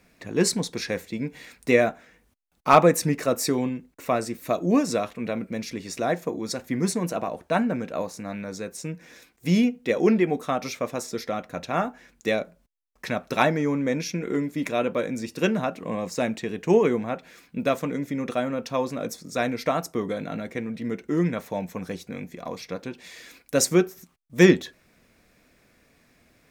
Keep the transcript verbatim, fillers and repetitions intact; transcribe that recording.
Kapitalismus beschäftigen, der Arbeitsmigration quasi verursacht und damit menschliches Leid verursacht. Wir müssen uns aber auch dann damit auseinandersetzen, wie der undemokratisch verfasste Staat Katar, der knapp drei Millionen Menschen irgendwie gerade bei in sich drin hat oder auf seinem Territorium hat und davon irgendwie nur dreihunderttausend als seine Staatsbürger anerkennt und die mit irgendeiner Form von Rechten irgendwie ausstattet. Das wird wild.